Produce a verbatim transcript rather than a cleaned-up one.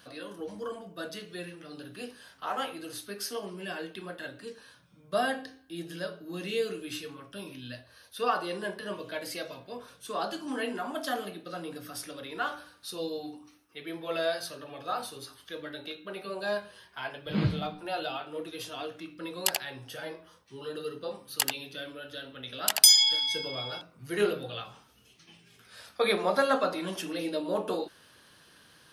ரொம்ப ரொம்ப பட்ஜெட் வேரியன்ட்ல வந்திருக்கு. ஆனா இதோட ஸ்பெக்ஸ்லாம் உண்மையிலே அல்டிமேட்டா இருக்கு. பட் இதுல ஒரே ஒரு விஷயம் மட்டும் இல்லை. ஸோ அது என்னன்ட்டு நம்ம கடைசியா பார்ப்போம். ஸோ அதுக்கு முன்னாடி நம்ம சேனலுக்கு இப்பதான் நீங்க ஃபர்ஸ்ட்ல வரீங்கன்னா ஸோ எப்பயும் போல சொல்ற மாதிரி தான். ஸோ சப்ஸ்கிரைப் பட்டன் கிளிக் பண்ணிக்கோங்க அண்ட் பெல் பட்டன் லாக் பண்ணி அதில் நோட்டிஃபிகேஷன் ஆல் கிளிக் பண்ணிக்கோங்க அண்ட் ஜாயின் உங்களோட விருப்பம். ஸோ நீங்க ஜாயின் பண்ண ஜாயின் பண்ணிக்கலாம். ஸோ இப்போ வாங்க வீடியோவில் போகலாம். ஓகே, முதல்ல பார்த்தீங்கன்னு வச்சுக்கோங்களேன், இந்த மோட்டோ